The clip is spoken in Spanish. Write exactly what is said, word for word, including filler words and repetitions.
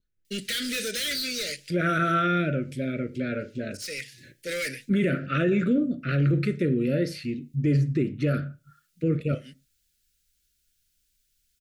un cambio total en mi vida. Esto. Claro, claro, claro, claro. Sí, pero bueno. Mira, algo, algo que te voy a decir desde ya, porque